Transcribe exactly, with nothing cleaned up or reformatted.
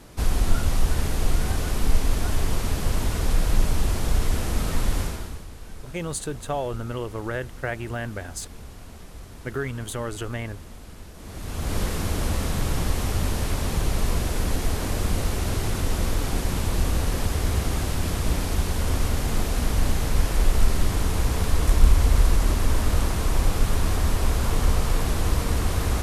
Volcano stood tall in the middle of a red, craggy landmass, the green of Zora's domain.